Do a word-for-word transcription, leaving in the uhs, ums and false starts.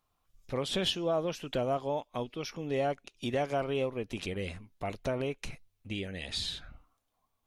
Prozesua adostuta dago hauteskundeak iragarri aurretik ere, Partalek dionez.